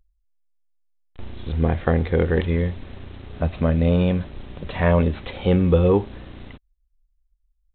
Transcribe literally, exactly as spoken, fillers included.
This is my friend code right here. That's my name. The town is Timbo.